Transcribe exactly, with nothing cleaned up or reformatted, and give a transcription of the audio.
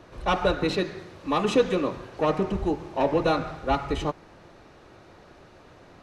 আপনার দেশের মানুষের জন্য কতটুকু অবদান রাখতে